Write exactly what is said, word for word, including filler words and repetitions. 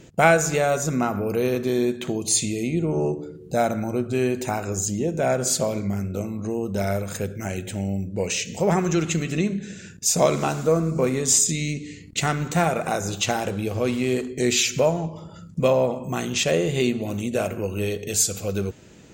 بعضی از موارد توصیه‌ای رو در مورد تغذیه در سالمندان رو در خدمتتون باشیم. خب همونجور که میدونیم سالمندان بایستی کمتر از چربی‌های اشباع با منشأ حیوانی در واقع استفاده بکنن.